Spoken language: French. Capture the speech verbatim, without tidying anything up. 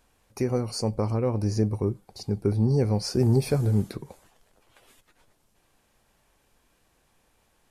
La terreur s'empare alors des Hébreux, qui ne peuvent ni avancer ni faire demi-tour.